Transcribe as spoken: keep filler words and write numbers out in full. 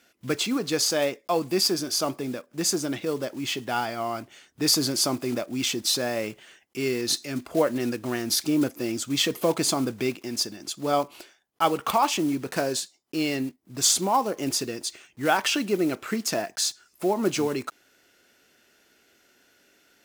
But you would just say, oh, this isn't something that, this isn't a hill that we should die on. This isn't something that we should say is important in the grand scheme of things. We should focus on the big incidents. Well, I would caution you, because in the smaller incidents, you're actually giving a pretext for majority